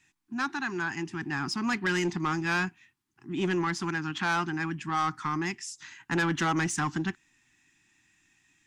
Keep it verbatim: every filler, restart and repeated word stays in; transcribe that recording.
not that I'm not into it now. So I'm like really into manga, even more so when I was a child, and I would draw comics, and I would draw myself into